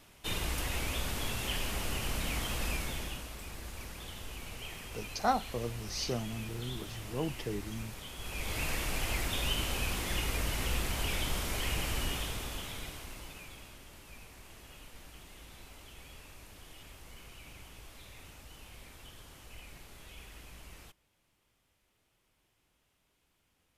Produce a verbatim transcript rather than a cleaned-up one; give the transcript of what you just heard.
The top of the cylinder was rotating